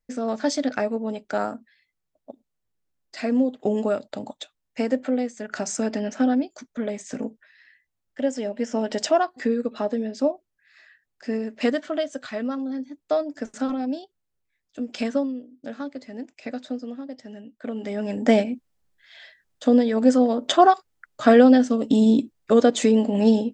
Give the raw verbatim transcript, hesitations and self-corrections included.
그래서 사실은 알고 보니까 어, 잘못 온 거였던 거죠. 배드 플레이스를 갔어야 되는 사람이 굿 플레이스로. 그래서 여기서 이제 철학 교육을 받으면서 그 배드 플레이스 갈 만했던 그 사람이 좀 개선을 하게 되는, 개가천선을 하게 되는 그런 내용인데, 저는 여기서 철학 관련해서 이 여자 주인공이